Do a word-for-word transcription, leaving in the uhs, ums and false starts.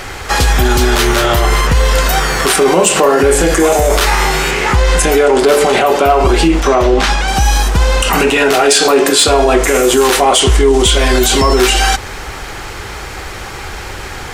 And then, uh, but for the most part, I think that'll, I think that'll definitely help out with a heat problem. And again, isolate this cell like uh, Zero Fossil Fuel was saying and some others.